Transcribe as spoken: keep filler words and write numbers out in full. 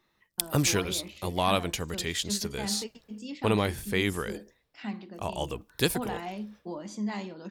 呃，I'm sure 我 there's 也 a 是 lot of 看了四 interpretations 就 to 是在 this. 飞机 One 上 of my 是第一 favorite, 次看这个 al 电 although 影，后 difficult 来我现在有的